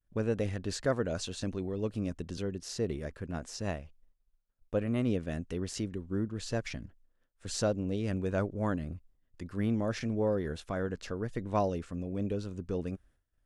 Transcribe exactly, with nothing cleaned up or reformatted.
Whether they had discovered us or simply were looking at the deserted city, I could not say. But in any event, they received a rude reception, for suddenly and without warning, the green Martian warriors fired a terrific volley from the windows of the building.